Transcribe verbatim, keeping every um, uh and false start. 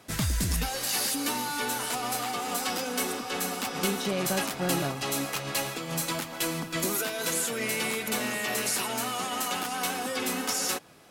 D J Buzz Promo.